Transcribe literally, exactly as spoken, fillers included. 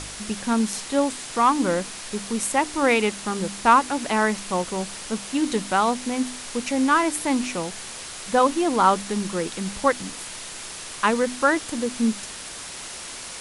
becomes still stronger if we separate it from the thought of Aristotle a few developments which are not essential, though he allowed them great importance. I refer to the